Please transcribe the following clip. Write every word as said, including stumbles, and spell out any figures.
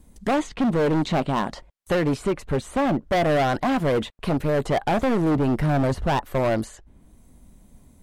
Best converting checkout, thirty-six percent better on average compared to other leading commerce platforms.